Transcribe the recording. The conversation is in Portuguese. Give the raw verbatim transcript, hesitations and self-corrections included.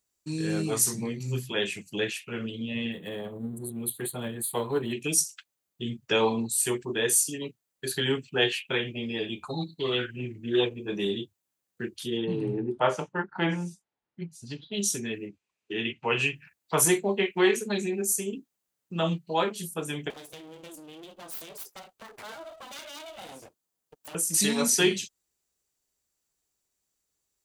É, eu gosto Isso. muito do Flash. O Flash, pra mim, é, é um dos meus personagens favoritos. Então, se eu pudesse escolher o Flash pra entender ali como que é viver a vida dele, porque Uhum. ele passa por coisas difíceis, né? Ele, ele pode fazer qualquer coisa, mas ainda assim não pode fazer muita coisa. Assim, ser Sim, sim. bastante